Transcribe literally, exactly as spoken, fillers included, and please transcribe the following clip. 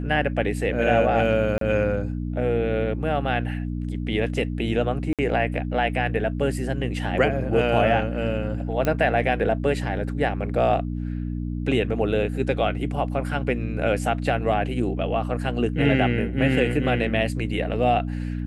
น่าจะปฏิเสธไม่ได้ว่าเออเออเมื่อประมาณกี่ปีแล้วเจ็ดปีแล้วมั้งที่รายการรายการ The Rapper ซีซั่นหนึ่งฉายบน Workpoint อ่ะผมว่าตั้งแต่รายการ The Rapper ฉายแล้วทุกอย่างมันก็เปลี่ยนไปหมดเลยคือแต่ก่อนฮิปฮอปค่อนข้างเป็นเอ่อซับจานราที่อยู่แบบว่าค่อนข้างลึกในระดับหนึ่งไม่เคยขึ้นมาในแมสมีเดียแล้วก็